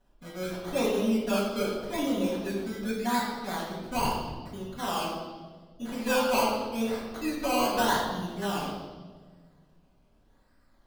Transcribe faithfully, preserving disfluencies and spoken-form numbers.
The saying of the prime-minister would not satisfy because it is too far back in time.